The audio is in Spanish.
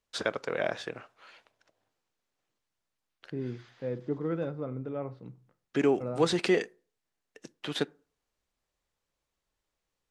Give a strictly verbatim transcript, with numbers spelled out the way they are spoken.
Ser, te voy a decir. Sí, te- yo creo que tenés totalmente la razón, Pero ¿verdad? vos es que tú se-